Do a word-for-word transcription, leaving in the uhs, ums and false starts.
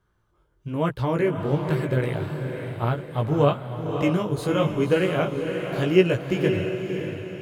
ᱱᱚᱶᱟ ᱴᱷᱟᱶ ᱨᱮ ᱵᱳᱢ ᱛᱟᱦᱮᱸ ᱫᱟᱲᱮᱭᱟᱜᱼᱟ ᱟᱨ ᱟᱵᱩᱣᱟᱜ ᱛᱤᱱᱟᱹᱜ ᱩᱥᱟᱹᱨᱟ ᱦᱩᱭ ᱫᱟᱲᱮᱭᱟᱜᱼᱟ ᱠᱷᱟᱹᱞᱤᱭ ᱞᱟᱹᱠᱛᱤ ᱠᱟᱱᱟ ᱾